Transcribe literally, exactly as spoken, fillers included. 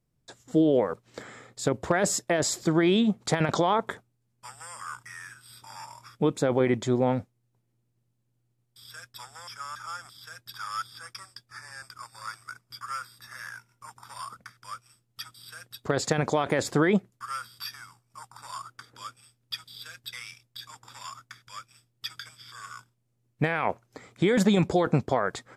four. So press S three, ten o'clock. Alarm is off. Whoops, I waited too long. Set alarm time, set time, second hand alignment. Press ten o'clock button to set. Press ten o'clock S three. Press two o'clock button to set eight o'clock button to confirm. Now, here's the important part.